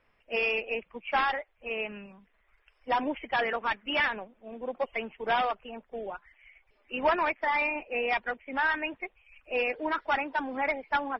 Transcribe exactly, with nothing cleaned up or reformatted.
eh, escuchar eh, la música de Los Guardianos, un grupo censurado aquí en Cuba. Y bueno, esa es eh, aproximadamente eh, unas cuarenta mujeres estamos